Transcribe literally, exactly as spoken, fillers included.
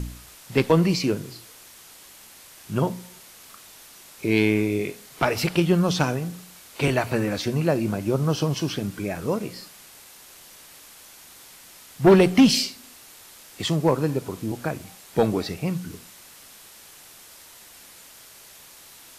de condiciones, ¿no? Eh, parece que ellos no saben que la Federación y la DIMAYOR no son sus empleadores. Buletich es un jugador del Deportivo Cali, pongo ese ejemplo.